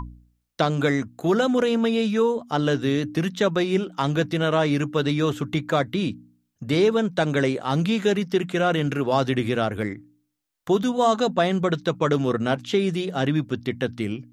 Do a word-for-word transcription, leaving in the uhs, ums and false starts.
தங்கள் குலமுறைமையையோ அல்லது திருச்சபையில் அங்கத்தினராயிருப்பதையோ சுட்டிக்காட்டி தேவன் தங்களை அங்கீகரித்திருக்கிறார் என்று வாதிடுகிறார்கள். பொதுவாக பயன்படுத்தப்படும் ஒரு நற்செய்தி அறிவிப்பு திட்டத்தில்